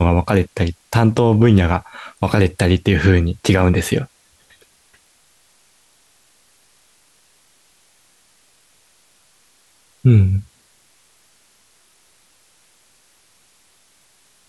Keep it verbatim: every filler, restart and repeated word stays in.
が分かれたり、担当分野が分かれたりっていう風に違うんですよ。うん。